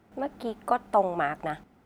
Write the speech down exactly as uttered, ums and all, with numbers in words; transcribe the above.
เมื่อกี้ก็ตรงมาร์กนะ